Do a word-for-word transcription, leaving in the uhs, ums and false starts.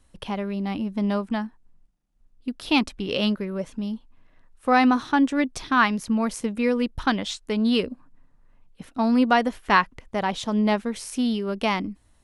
Katerina Ivanovna. You can't be angry with me, for I am a hundred times more severely punished than you, if only by the fact that I shall never see you again.